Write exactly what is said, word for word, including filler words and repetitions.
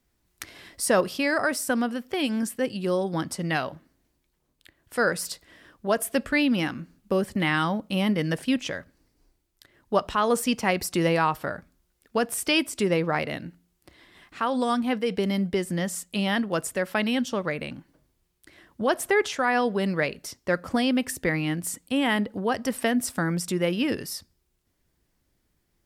So here are some of the things that you'll want to know. First, what's the premium, both now and in the future? What policy types do they offer? What states do they write in? How long have they been in business, and what's their financial rating? What's their trial win rate, their claim experience, and what defense firms do they use?